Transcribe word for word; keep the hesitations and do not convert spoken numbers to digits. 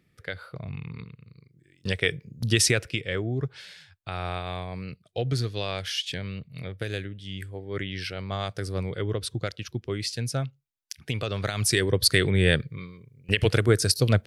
um, nejaké desiatky eur. A obzvlášť veľa ľudí hovorí, že má tzv. Európsku kartičku poistenca. Tým pádom v rámci Európskej únie nepotrebuje cestovné